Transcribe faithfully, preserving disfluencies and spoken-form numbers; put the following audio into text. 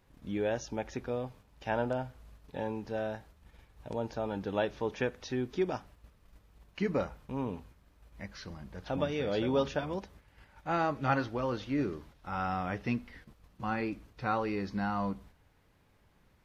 U S, Mexico, Canada, and uh, I went on a delightful trip to Cuba. Cuba? Mm. Excellent. That's How about you? Are you well traveled? Um, not as well as you. Uh, I think my tally is now